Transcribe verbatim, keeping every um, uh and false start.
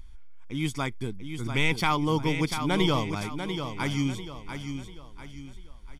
I used like the, I used the like man-child logo, man which none of y'all like. None of y'all. I use. I use. I use.